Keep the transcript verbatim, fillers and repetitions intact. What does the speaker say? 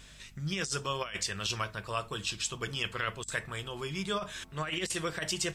Не забывайте нажимать на колокольчик, чтобы не пропускать мои новые видео. Ну а если вы хотите